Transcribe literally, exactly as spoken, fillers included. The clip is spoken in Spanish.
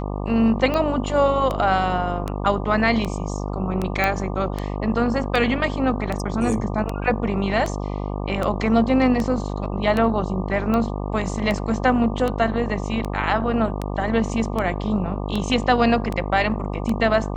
mm, tengo mucho, ah, autoanálisis, como en mi casa y todo. Entonces, pero yo imagino que las personas que Sí. están muy reprimidas, eh, o que no tienen esos co diálogos internos, pues, les cuesta mucho tal vez decir: "Ah, bueno, tal vez sí es por aquí", ¿no? Y sí está bueno que te paren porque sí te vas